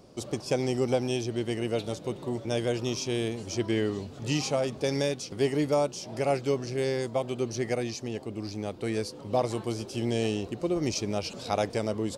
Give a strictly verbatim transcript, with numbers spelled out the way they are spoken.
Specjalnego dla mnie, żeby wygrywać na spotku. Najważniejsze, żeby dzisiaj ten mecz wygrywać, grać dobrze, bardzo dobrze graliśmy jako drużyna. To jest bardzo pozytywne i, i podoba mi się nasz charakter na boisku.